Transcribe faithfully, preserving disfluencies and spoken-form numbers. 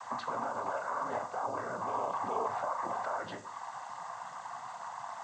to another letter. Yeah, I wear a little, little fuck with